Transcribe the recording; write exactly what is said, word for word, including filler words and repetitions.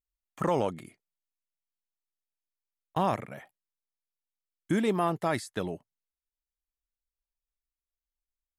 Prologi. Aarre. Ylimaan taistelu.